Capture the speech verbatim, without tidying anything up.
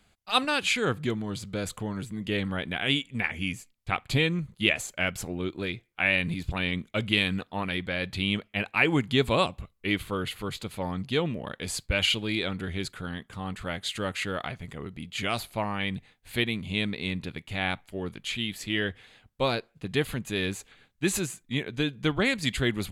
I'm not sure if Gilmore's the best corners in the game right now. He, now, he's top ten. Yes, absolutely. And he's playing, again, on a bad team. And I would give up a first for Stephon Gilmore, especially under his current contract structure. I think I would be just fine fitting him into the cap for the Chiefs here. But the difference is, this is, you know, the, the Ramsey trade was